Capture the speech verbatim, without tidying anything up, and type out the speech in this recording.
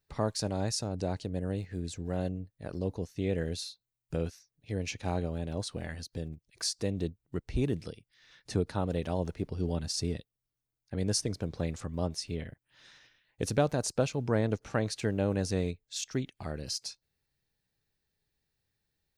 Parks and I saw a documentary whose run at local theaters, both here in Chicago and elsewhere, has been extended repeatedly to accommodate all of the people who want to see it. I mean, this thing's been playing for months here. It's about that special brand of prankster known as a street artist.